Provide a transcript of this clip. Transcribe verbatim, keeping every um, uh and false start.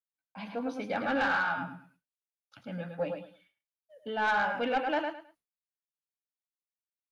Ay, ¿cómo se llama la...? Se me fue. La, pues la plata